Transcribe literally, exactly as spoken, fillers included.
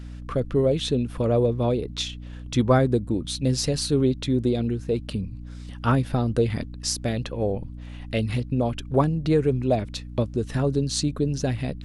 preparation for our voyage, to buy the goods necessary to the undertaking, I found they had spent all, and had not one dirham left of the thousand sequins I had